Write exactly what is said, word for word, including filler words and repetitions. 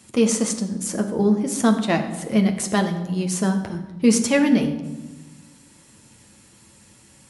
the assistance of all his subjects in expelling the usurper, whose tyranny